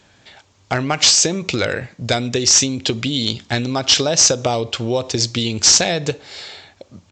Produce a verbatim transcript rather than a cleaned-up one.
are much simpler than they seem to be, and much less about what is being said,